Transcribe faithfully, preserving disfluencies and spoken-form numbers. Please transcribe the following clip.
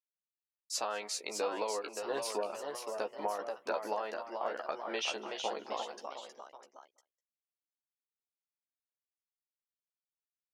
Signs in the lower peninsula that mark that line are admission point lines.